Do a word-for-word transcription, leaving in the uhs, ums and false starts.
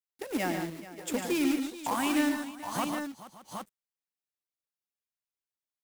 Değil mi yani? Çok iyiymiş. Aynen. Hat, hat, hat.